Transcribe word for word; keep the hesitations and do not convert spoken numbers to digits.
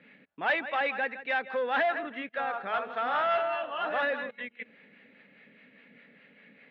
माई पाई गज के आखो वाहेगुरु जी का खालसा वाहेगुरु जी की